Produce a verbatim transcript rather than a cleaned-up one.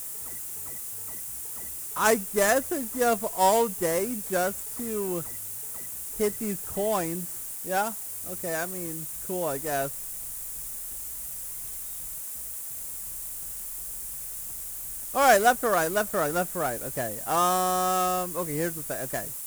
I guess if you have all day just to hit these coins, yeah, okay, I mean, cool, I guess. Alright, left or right, left or right, left or right, okay, um, okay, here's the thing, okay,